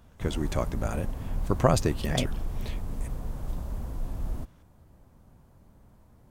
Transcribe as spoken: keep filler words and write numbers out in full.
because we talked about it, for prostate cancer. Right.